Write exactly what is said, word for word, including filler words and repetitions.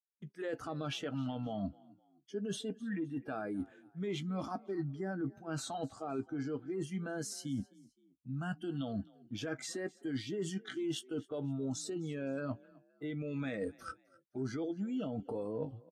Petite lettre à ma chère maman. Je ne sais plus les détails, mais je me rappelle bien le point central que je résume ainsi. Maintenant, j'accepte Jésus-Christ comme mon Seigneur et mon Maître. Aujourd'hui encore,